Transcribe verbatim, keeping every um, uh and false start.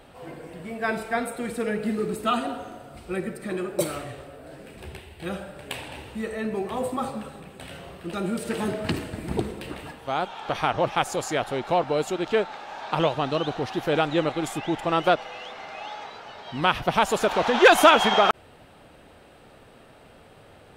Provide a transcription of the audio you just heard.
Die gehen gar nicht ganz durch, sondern gehen nur bis dahin und dann gibt es keine Rückenlage. Ja? Hier Ellenbogen aufmachen und dann Hüfte ran. و به هر حال حساسیت‌های کار باعث شده که علاقمندان به کشتی فعلا یه مقداری سکوت کنند و محو حساسیت کار یه سرزیر